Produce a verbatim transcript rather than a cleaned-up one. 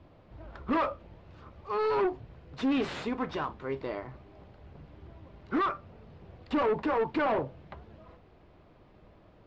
Huh! Oh! Geez, super jump right there. Huh! Go, go, go!